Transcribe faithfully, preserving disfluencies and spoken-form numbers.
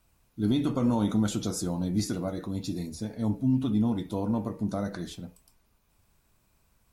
L'evento per noi come associazione, viste le varie coincidenze, è un punto di non ritorno per puntare a crescere.